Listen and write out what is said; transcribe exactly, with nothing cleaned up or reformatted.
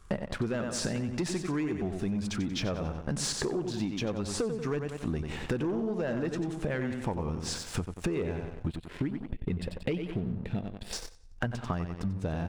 met without saying disagreeable things to each other, and scolded each other so dreadfully that all their little fairy followers, for fear, would creep into acorn cups and hide them there.